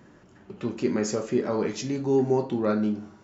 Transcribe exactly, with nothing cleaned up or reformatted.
to keep myself fit I will actually go more to running